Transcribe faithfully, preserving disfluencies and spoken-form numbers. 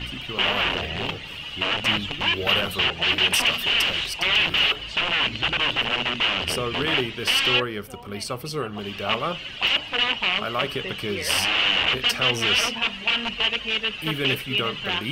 keep you alive anymore. Do whatever weird stuff it takes to do that. So really, this story of the police officer and Millie Dowler, I like it because it tells us, even if you don't believe